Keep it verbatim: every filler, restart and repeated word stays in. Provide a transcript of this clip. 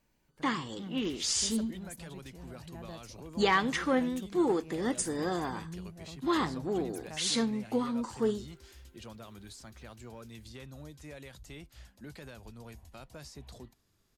待日晞。阳春布德泽，万物生光辉。Les gendarmes de Saint-Clair-du-Rhône et Vienne ont été alertés. Le cadavre n'aurait pas passé trop de